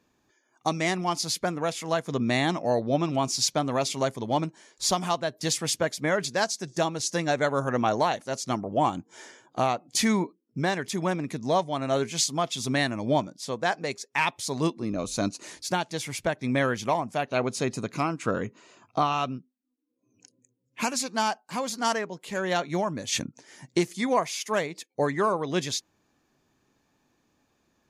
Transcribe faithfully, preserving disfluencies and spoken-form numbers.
A man wants to spend the rest of their life with a man, or a woman wants to spend the rest of their life with a woman. Somehow that disrespects marriage. That's the dumbest thing I've ever heard in my life. That's number one. Uh, two men or two women could love one another just as much as a man and a woman. So that makes absolutely no sense. It's not disrespecting marriage at all. In fact, I would say to the contrary. Um, how does it not, how is it not able to carry out your mission? If you are straight or you're a religious